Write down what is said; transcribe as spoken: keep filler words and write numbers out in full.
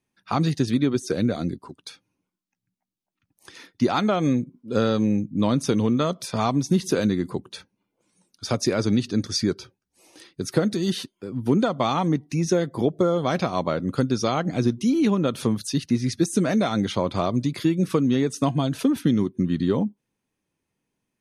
haben sich das Video bis zu Ende angeguckt. Die anderen ähm, neunzehnhundert haben es nicht zu Ende geguckt. Das hat sie also nicht interessiert. Jetzt könnte ich wunderbar mit dieser Gruppe weiterarbeiten, könnte sagen, also die hundertfünfzig, die sich bis zum Ende angeschaut haben, die kriegen von mir jetzt nochmal ein fünf Minuten Video.